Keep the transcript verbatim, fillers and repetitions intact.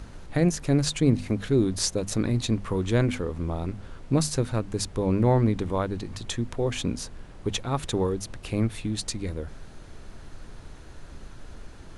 Hence, Canestrini concludes that some ancient progenitor of man must have had this bone normally divided into two portions, which afterwards became fused together.